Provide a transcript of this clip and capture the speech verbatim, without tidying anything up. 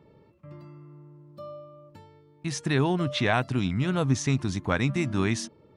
Estreou no teatro em mil novecentos e quarenta e dois,